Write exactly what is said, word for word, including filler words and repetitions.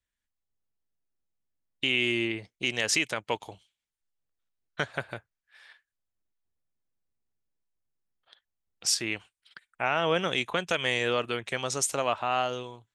Y, y ni así tampoco. Sí. Ah, bueno, y cuéntame, Eduardo, ¿en qué más has trabajado?